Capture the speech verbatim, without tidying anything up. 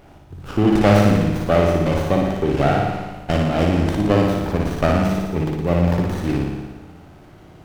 Schulklassen in zwei Semestern pro Jahr einen eigenen Zugang zu Konstanz und Überm Konzil.